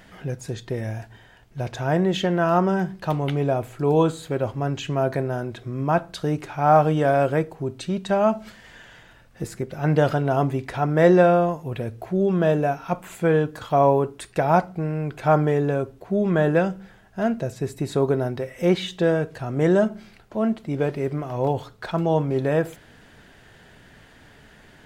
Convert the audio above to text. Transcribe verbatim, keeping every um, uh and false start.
Letztlich der lateinische Name Camomilla Floß wird auch manchmal genannt Matricaria recutita. Es gibt andere Namen wie Kamelle oder Kuhmelle, Apfelkraut, Gartenkamille, Kuhmelle. Das ist die sogenannte echte Kamille und die wird eben auch Kamomille.